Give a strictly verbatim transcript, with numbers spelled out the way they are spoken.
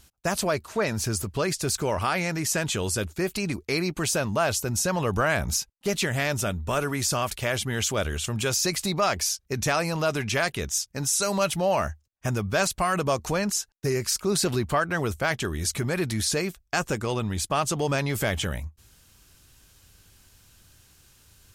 That's why Quince is the place to score high-end essentials at fifty to eighty percent less than similar brands. Get your hands on buttery soft cashmere sweaters from just sixty bucks, Italian leather jackets, and so much more. And the best part about Quince, they exclusively partner with factories committed to safe, ethical, and responsible manufacturing.